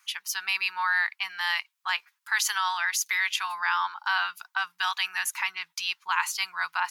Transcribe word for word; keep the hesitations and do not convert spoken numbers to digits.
but maybe more in the like personal or spiritual realm of of building those kind of deep, lasting, robust